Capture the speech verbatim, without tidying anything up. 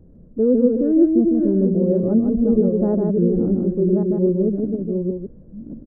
There was a curious mixture in the boy of uncompleted savagery and unearthly vegetables.